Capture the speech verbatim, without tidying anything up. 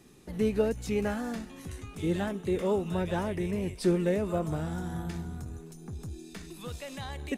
దిగొచ్చిన ఇలాంటి ఓ మగాడిని చూలేవమ్మా. ఒకనాటి